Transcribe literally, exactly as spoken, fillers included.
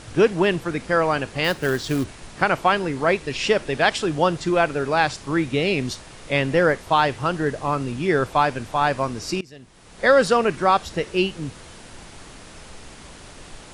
Good win for the Carolina Panthers, who kind of finally right the ship. They've actually won two out of their last three games, and they're at five hundred on the year, five and five on the season. Arizona drops to eight and